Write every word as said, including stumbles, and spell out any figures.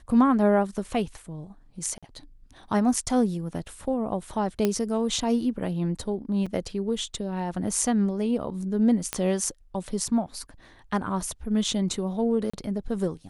"Commander of the faithful," he said, "I must tell you that four or five days ago Shaykh Ibrahim told me that he wished to have an assembly of the ministers of his mosque and asked permission to hold it in the pavilion.